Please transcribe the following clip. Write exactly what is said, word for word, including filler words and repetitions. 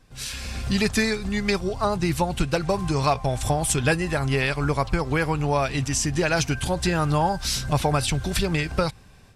Il était numéro un des ventes d'albums de rap en France l'année dernière. Le rappeur Werenoi est décédé à l'âge de trente et un ans. Information confirmée par